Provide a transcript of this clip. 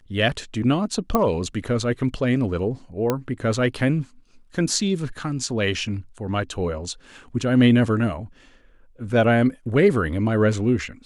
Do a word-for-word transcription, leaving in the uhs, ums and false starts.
Yet do not suppose, because I complain a little, or because I can conceive of consolation for my toils, which I may never know, that I am wavering in my resolutions.